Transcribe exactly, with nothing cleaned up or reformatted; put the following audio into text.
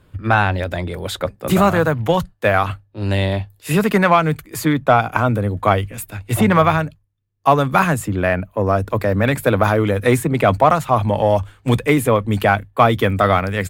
Mä en jotenkin usko tota. Tilata jotain botteja. Niin. Siis jotenkin ne vaan nyt syyttää häntä niinku kaikesta. Ja siinä okay. mä vähän, aloin vähän silleen olla, että okei, meneekö teille vähän yli, että ei se mikään paras hahmo ole, mutta ei se ole mikään kaiken takana. Tiedätkö?